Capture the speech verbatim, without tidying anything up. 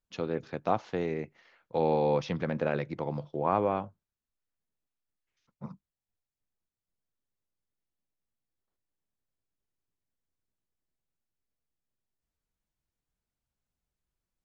mucho del Getafe o simplemente era el equipo como jugaba?